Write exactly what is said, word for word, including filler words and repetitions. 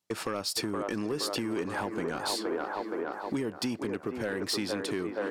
for us to enlist you in helping us. We are deep into preparing Season two,